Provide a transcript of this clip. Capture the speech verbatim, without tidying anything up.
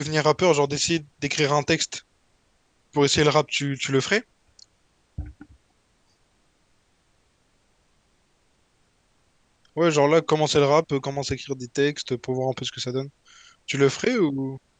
devenir rappeur, genre d'essayer d'écrire un texte pour essayer le rap, tu, tu le ferais? Ouais, genre là, commencer le rap, euh, commencer à écrire des textes pour voir un peu ce que ça donne. Tu le ferais ou...